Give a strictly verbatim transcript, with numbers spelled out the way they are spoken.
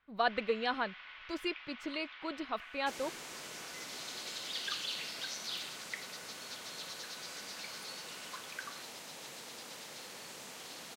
ਵੱਧ ਗਈਆਂ ਹਨ। ਤੁਸੀਂ ਪਿਛਲੇ ਕੁੱਝ ਹਫ਼ਤਿਆਂ ਤੋਂ